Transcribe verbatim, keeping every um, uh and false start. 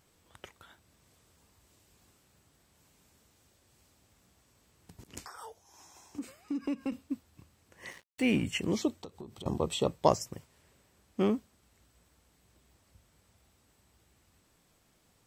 Ты, ну что ты такой прям вообще опасный? М?